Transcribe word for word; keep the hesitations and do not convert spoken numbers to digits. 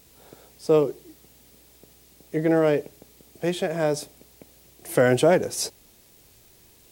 So you're going to write, patient has pharyngitis.